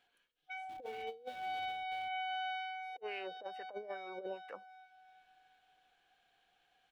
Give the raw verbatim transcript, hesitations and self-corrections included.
Sí, sí, Francia también es muy bonito.